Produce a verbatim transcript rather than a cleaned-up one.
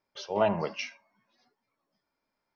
language